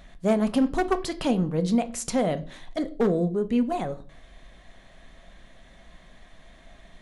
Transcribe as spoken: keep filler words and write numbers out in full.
Then I can pop up to Cambridge next term and all will be well.